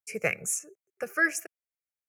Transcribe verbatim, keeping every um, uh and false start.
two things. The first